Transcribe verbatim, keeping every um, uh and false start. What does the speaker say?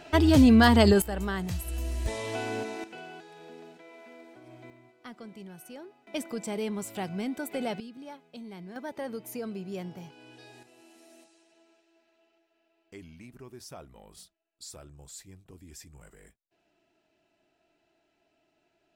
y animar a los hermanos. A continuación, escucharemos fragmentos de la Biblia en la Nueva Traducción Viviente. El libro de Salmos, Salmo ciento diecinueve.